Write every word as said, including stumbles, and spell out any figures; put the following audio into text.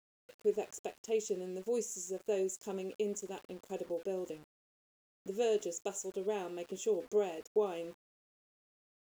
with expectation in the voices of those coming into that incredible building. The vergers bustled around, making sure bread, wine,